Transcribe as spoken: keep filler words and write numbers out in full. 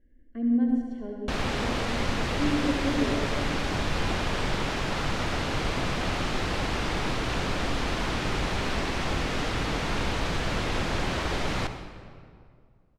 I must tell you.